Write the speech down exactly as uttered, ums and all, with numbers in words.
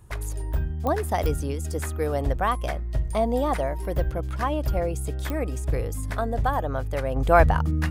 One side is used to screw in the bracket, and the other for the proprietary security screws on the bottom of the Ring doorbell.